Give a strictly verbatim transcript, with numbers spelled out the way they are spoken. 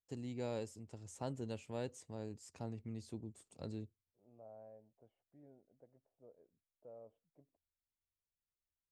Liga ist interessant in der Schweiz, weil das kann ich mir nicht so gut, also Nein, das Spiel, da gibt's, da gibt's